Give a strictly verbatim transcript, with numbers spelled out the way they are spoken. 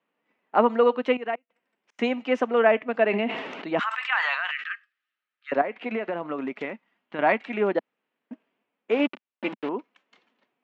अब हम लोगों को चाहिए राइट, सेम केस हम लोग राइट में करेंगे, तो यहाँ पे क्या आ जाएगा रिटर्न, ये राइट के लिए अगर हम लोग लिखें तो राइट के लिए हो जाएगा एट इंटू